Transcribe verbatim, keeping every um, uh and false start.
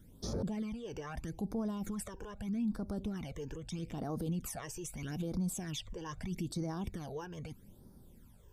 Galerie de artă Cupola a fost aproape neîncăpătoare pentru cei care au venit să asiste la vernisaj, de la critici de artă, oameni de